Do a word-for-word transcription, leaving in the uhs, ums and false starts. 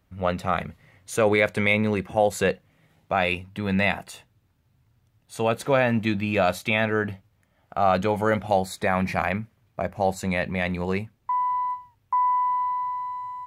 one time. So we have to manually pulse it by doing that. So let's go ahead and do the uh, standard uh, Dover Impulse down chime by pulsing it manually.